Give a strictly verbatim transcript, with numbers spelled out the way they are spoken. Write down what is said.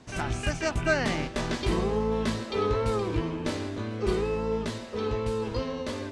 Ça c'est certain.